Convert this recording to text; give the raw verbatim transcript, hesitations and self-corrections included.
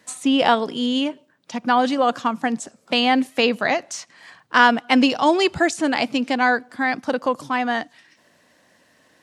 C L E, Technology Law Conference fan favorite, um, and the only person I think in our current political climate